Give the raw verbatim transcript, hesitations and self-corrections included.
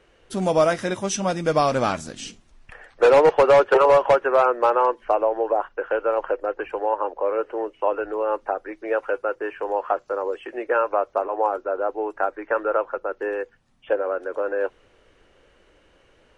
تو مبارک، خیلی خوش اومدین به بهار ورزش. به نام خدا. جناب آقای خاطبند، منم سلام و وقت بخیر دارم خدمت شما همکارانتون. سال نو هم تبریک میگم خدمت شما، خسته نباشید میگم و سلام و عرض ادب و تبریک هم دارم خدمت شنوندگان.